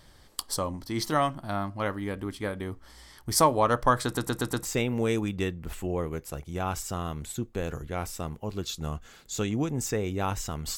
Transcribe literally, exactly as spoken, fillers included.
So to each their own. Um, whatever, you got to do what you got to do. We saw water parks the same way we did before. It's like ja sam super or ja sam odlično. So you wouldn't say ja sam